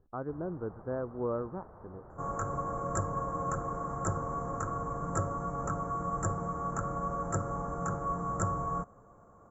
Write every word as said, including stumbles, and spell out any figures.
I remembered there were rats in it.